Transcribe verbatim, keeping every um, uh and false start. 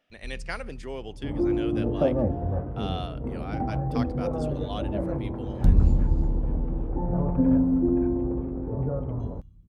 And it's kind of enjoyable too, because I know that, like, uh, you know, I, I've talked about this with a lot of different people. And